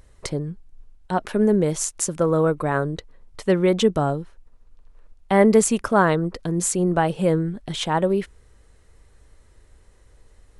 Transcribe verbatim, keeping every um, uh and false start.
up from the mists of the lower ground to the ridge above, and as he climbed, unseen by him, a shadowy